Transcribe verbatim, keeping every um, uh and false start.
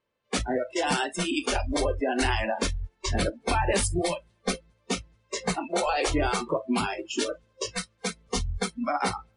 And you can't see if that boat you're neither. And the baddest boat. And boy can't cut my throat. Bah.